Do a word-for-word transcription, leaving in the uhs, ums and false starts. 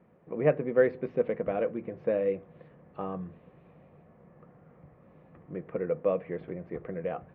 But we have to be very specific about it. We can say, um, let me put it above here so we can see it printed out.